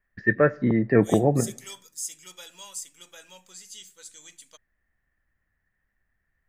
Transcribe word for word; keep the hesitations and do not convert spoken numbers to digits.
Je sais pas si tu es au Oui, courant, mais c'est glo- c'est globalement, c'est globalement positif parce que oui, tu parles